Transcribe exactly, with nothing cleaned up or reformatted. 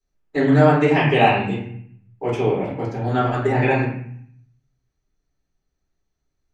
En una bandeja grande. Ocho dólares cuesta en una bandeja grande.